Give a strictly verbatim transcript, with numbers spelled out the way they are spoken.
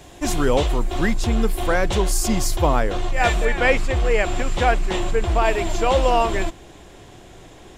Israel for breaching the fragile ceasefire. Yeah, we basically have two countries been fighting so long.